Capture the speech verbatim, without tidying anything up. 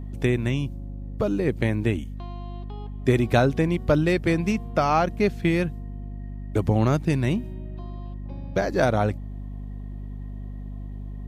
ते नहीं पल्ले पैंदे ही। तेरी गल ते नहीं पल्ले पैंदी, तार के फेर दबाउणा ते नहीं, बह जा रल।